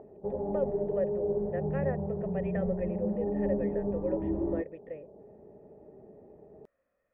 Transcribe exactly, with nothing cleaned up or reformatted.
ತುಂಬಾ ಮುಂದುವರೆದು ನಕಾರಾತ್ಮಕ ಪರಿಣಾಮಗಳಿರೋ ನಿರ್ಧಾರಗಳನ್ನ ತಗೊಳ್ಳೋಕೆ ಶುರು ಮಾಡಿಬಿಟ್ರೆ